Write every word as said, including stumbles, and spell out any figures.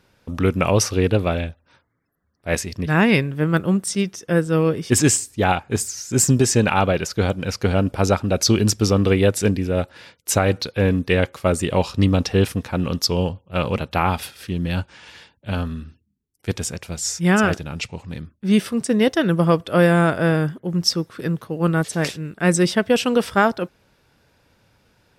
blöden Ausrede, weil, weiß ich nicht. Nein, wenn man umzieht, also ich. Es ist, ja, es ist ein bisschen Arbeit. Es gehört, es gehören ein paar Sachen dazu, insbesondere jetzt in dieser Zeit, in der quasi auch niemand helfen kann und so, äh, oder darf vielmehr, ähm, wird es etwas ja. Zeit in Anspruch nehmen. Wie funktioniert denn überhaupt euer äh, Umzug in Corona-Zeiten? Also ich habe ja schon gefragt, ob